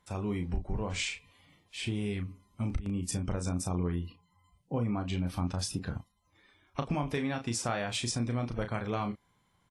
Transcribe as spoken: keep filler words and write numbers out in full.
lui bucuroși și împliniți în prezența lui. O imagine fantastică. Acum am terminat Isaia și sentimentul pe care l-am